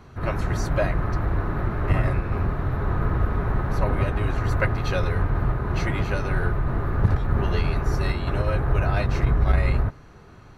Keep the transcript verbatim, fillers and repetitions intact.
comes respect. And so all we gotta do is respect each other, treat each other equally, and say, you know what, would I treat my